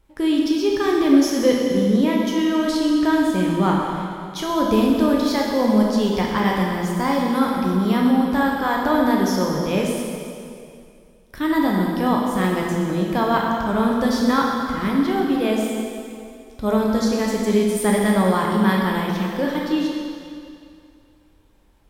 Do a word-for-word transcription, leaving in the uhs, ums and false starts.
約いちじかんで結ぶリニア中央新幹線は超電動磁石を用いた新たなスタイルのリニアモーターカーとなるそうです。カナダの今日さんがつむいかはトロント市の誕生日です。トロント市が設立されたのは今からひゃくはちじゅう